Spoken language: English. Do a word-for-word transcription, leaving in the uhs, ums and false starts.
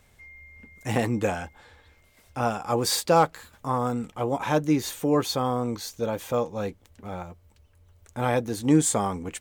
And uh, uh, I was stuck on, I w- had these four songs that I felt like, uh, and I had this new song, which